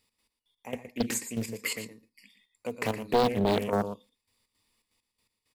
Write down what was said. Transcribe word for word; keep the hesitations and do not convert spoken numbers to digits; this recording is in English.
At its inception, a campaign made for